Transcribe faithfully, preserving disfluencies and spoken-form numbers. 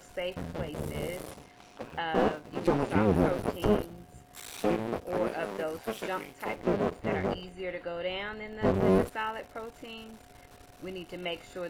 safe places of either soft proteins or of those junk type foods that are easier to go down than the, than the solid proteins. We need to make sure